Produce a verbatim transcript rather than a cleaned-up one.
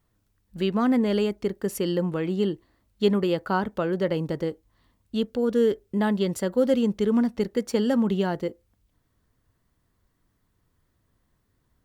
விமான நிலையத்திற்கு செல்லும் வழியில் என்னுடைய கார் பழுதடைந்தது, இப்போது நான் என் சகோதரியின் திருமணத்திற்குச் செல்ல முடியாது.